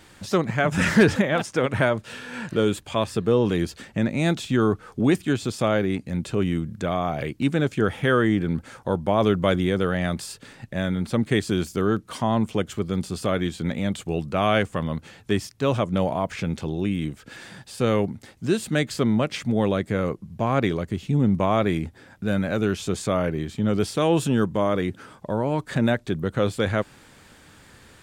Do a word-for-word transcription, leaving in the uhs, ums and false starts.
don't have ants don't have those possibilities. And ants, you're with your society until you die, even if you're harried and or bothered by the other ants. And in some cases, there are conflicts within societies, and ants will die from them. They still have no option to leave. So this makes them much more like a body, like a human body, than other societies. You know, the cells in your body are all connected because they have